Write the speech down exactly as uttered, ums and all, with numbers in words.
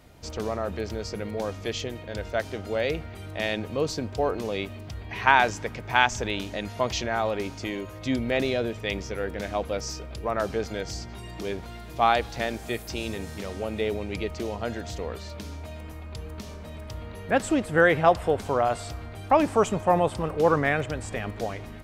to run our business in a more efficient and effective way, and most importantly, has the capacity and functionality to do many other things that are going to help us run our business with five, ten, fifteen, and you know, one day when we get to one hundred stores. NetSuite's very helpful for us, probably first and foremost from an order management standpoint.